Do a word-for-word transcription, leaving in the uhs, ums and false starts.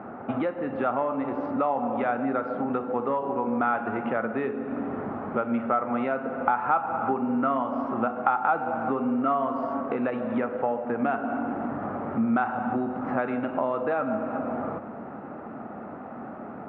جهان اسلام یعنی رسول خدا او رو مدح کرده و میفرماید احب الناس و اعز الناس الی فاطمه، محبوب ترین آدم